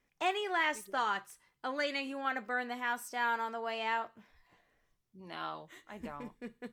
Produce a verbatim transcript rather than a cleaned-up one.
Any last thoughts? Elena, you want to burn the house down on the way out? No, I don't.